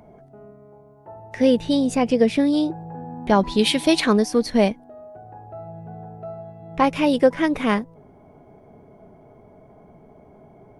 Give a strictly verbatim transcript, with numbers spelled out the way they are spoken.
可以听一下这个声音，表皮是非常的酥脆。掰开一个看看，